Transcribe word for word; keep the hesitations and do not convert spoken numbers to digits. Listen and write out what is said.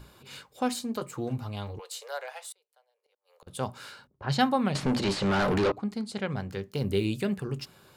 훨씬 더 좋은 방향으로 진화를 할 수 있다는 내용인 거죠. 다시 한번 말씀드리지만 우리가 콘텐츠를 만들 때 내 의견 별로 주...